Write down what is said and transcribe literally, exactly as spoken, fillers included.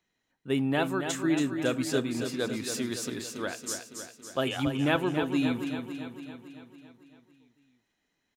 They never, they never treated, treated W C W and C W seriously as threats. threats. Like, yeah, you like, never believed...